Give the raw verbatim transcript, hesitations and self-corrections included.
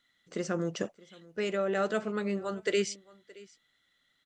estresa mucho. Pero la otra forma que encontré